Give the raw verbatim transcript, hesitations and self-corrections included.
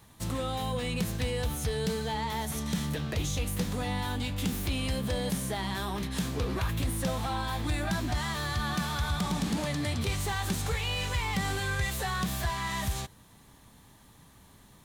Growing, it's built to last. The bass shakes the ground, you can feel the sound. We're rocking so hard, we're unbound. When the guitars are screaming,